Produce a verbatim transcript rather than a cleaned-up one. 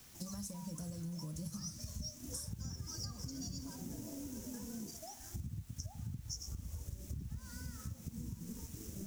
有段时间可以待在英国就好。